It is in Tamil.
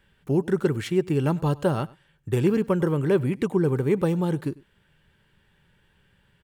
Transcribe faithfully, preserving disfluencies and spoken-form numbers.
போட்டிருக்கிற விஷயத்தையெல்லாம் பாத்தா டெலிவரி பண்றவங்கள வீட்டுக்குள்ள விடவே பயமா இருக்கு.